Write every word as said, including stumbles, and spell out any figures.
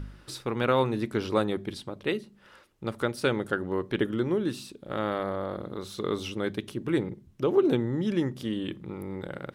Сформировало мне дикое желание его пересмотреть, но в конце мы как бы переглянулись э, с, с женой, такие, блин, довольно миленький, э,